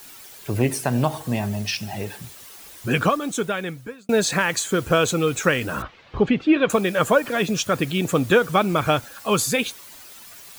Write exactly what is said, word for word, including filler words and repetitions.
Du willst dann noch mehr Menschen helfen. Willkommen zu deinem Business Hacks für Personal Trainer. Profitiere von den erfolgreichen Strategien von Dirk Wannmacher aus sechzig...